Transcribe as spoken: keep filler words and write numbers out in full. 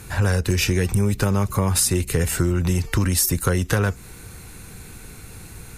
lehetőséget nyújtanak a székelyföldi turisztikai telep